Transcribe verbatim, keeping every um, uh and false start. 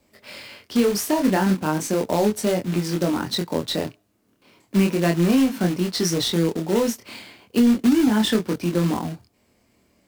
ki je vsak dan pasel ovce blizu domače koče. Nekega dne je fantič zašel v gozd in ni našel poti domov.